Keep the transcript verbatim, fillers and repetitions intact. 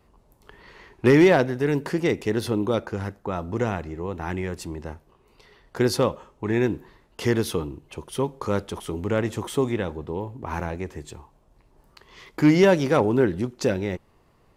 레위의 아들들은 크게 게르손과 그핫과 무라리로 나뉘어집니다. 그래서 우리는 게르손 족속, 그핫 족속, 무라리 족속이라고도 말하게 되죠. 그 이야기가 오늘 육 장에